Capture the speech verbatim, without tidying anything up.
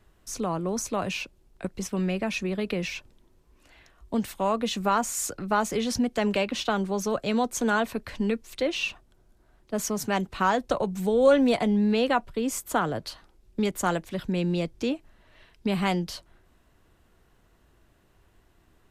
Loslassen. Loslassen ist etwas, was mega schwierig ist. Und die Frage ist, was, was ist es mit dem Gegenstand, der so emotional verknüpft ist, dass wir es behalten, obwohl wir einen mega Preis zahlen. Wir zahlen vielleicht mehr Miete, wir haben